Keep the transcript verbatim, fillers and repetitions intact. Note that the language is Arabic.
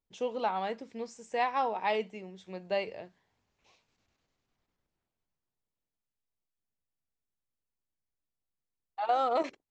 شغل عملته في نص ساعة وعادي ومش متضايقة. اه.